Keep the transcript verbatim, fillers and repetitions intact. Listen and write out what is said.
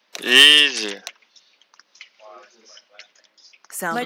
Easy. Sound